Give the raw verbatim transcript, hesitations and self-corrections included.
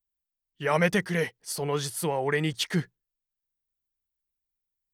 やめてくれ、その術は俺に効く。